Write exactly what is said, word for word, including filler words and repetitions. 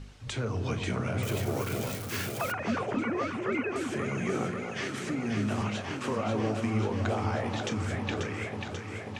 Tell what you're after, Warden. Failure, fear not, for I will be your guide to victory.